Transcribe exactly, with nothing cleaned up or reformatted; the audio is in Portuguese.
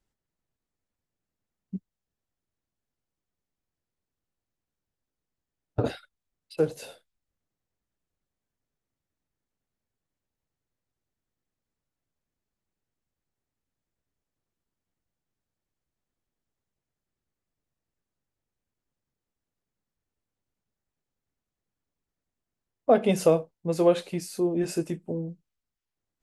Certo. Ah, quem sabe, mas eu acho que isso ia ser tipo um,